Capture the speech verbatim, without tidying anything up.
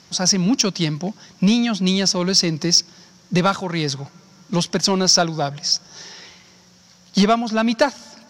hace mucho tiempo, niños, niñas, adolescentes de bajo riesgo, las personas saludables. Llevamos la mitad,